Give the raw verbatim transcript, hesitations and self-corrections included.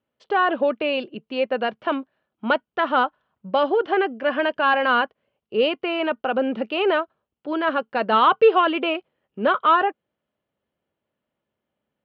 star hotel इत्येतदर्थं मत्तः बहुधनग्रहणकारणात् एतेन प्रबन्धकेन पुनः कदापि हालिडे न आरक्